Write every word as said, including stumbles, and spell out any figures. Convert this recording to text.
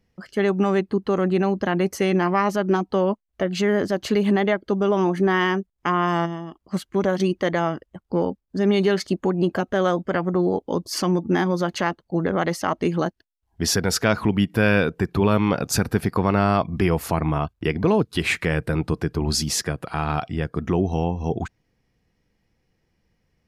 chtěli obnovit tuto rodinnou tradici, navázat na to, takže začali hned, jak to bylo možné a hospodaří teda jako zemědělští podnikatele opravdu od samotného začátku devadesátých let. Vy se dneska chlubíte titulem certifikovaná biofarma. Jak bylo těžké tento titul získat a jak dlouho ho už?